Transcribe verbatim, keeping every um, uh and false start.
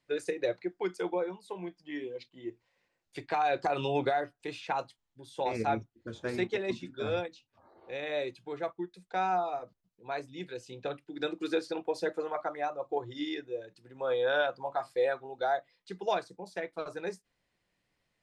dessa ideia. Porque, putz, eu, eu não sou muito de, acho que, ficar, cara, num lugar fechado, tipo, só, é, sabe? Eu sei que ele é gigante, é, tipo, eu já curto ficar mais livre, assim. Então, tipo, dentro do cruzeiro você não consegue fazer uma caminhada, uma corrida, tipo, de manhã, tomar um café em algum lugar. Tipo, lógico, você consegue fazer, mas